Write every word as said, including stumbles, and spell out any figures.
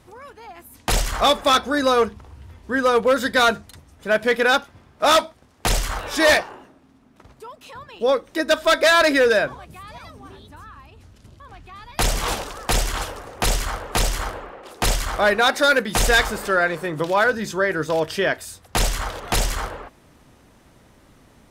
Throw this. Oh fuck! Reload. Reload. Where's your gun? Can I pick it up? Oh! Shit! Don't kill me. Well, get the fuck out of here then. Oh my god, I don't want to die. Oh my god, I don't want to die. All right, not trying to be sexist or anything, but why are these raiders all chicks?